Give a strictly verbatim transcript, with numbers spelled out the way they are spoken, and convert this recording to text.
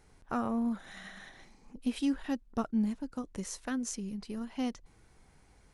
Oh, if you had but never got this fancy into your head.